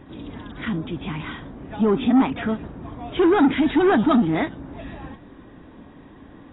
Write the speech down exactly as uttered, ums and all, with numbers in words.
他们这家呀，有钱买车，却乱开车乱撞人。